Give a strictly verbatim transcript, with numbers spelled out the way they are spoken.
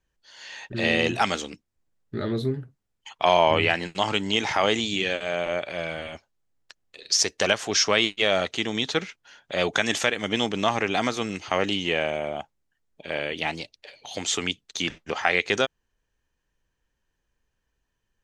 آه، مم. الامازون. الامازون. اه مم. يعني نهر النيل حوالي آه، آه، ستة آلاف وشوية كيلو متر. آه، وكان الفرق ما بينه وبين نهر الامازون حوالي آه، آه، يعني خمسمائة كيلو حاجة كده.